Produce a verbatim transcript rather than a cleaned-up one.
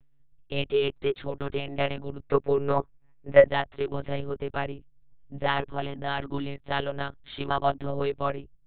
এটি একটি ছোট টেন্ডারে গুরুত্বপূর্ণ যা যাত্রী বোঝাই হতে পারে, যার ফলে দাঁড়গুলির চালনা সীমাবদ্ধ হয়ে পড়ে।